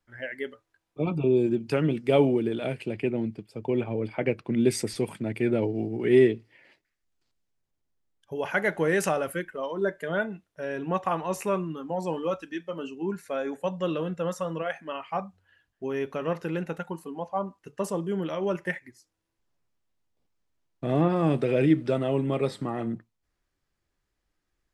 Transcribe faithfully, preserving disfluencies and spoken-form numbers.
هيعجبك. اه دي دي بتعمل جو للأكلة كده وانت بتاكلها، والحاجة تكون لسه سخنة كده وإيه. هو حاجة كويسة على فكرة. أقول لك كمان آه، المطعم أصلا معظم الوقت بيبقى مشغول، فيفضل لو أنت مثلا رايح مع حد وقررت اللي أنت تاكل في المطعم تتصل بيهم الأول تحجز. اه ده غريب، ده أنا أول مرة أسمع عنه.